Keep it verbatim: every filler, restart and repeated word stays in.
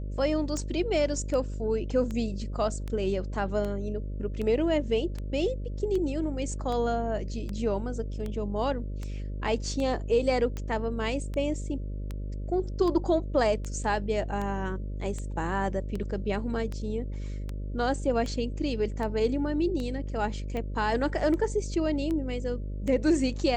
Foi um dos primeiros que eu fui, que eu vi de cosplay. Eu tava indo pro primeiro evento, bem pequenininho, numa escola de idiomas aqui onde eu moro. Aí tinha, ele era o que tava mais bem assim, com tudo completo, sabe? A, a espada, a peruca bem arrumadinha. Nossa, eu achei incrível. Ele tava ele e uma menina, que eu acho que é pai. Eu nunca, eu nunca assisti o anime, mas eu deduzi que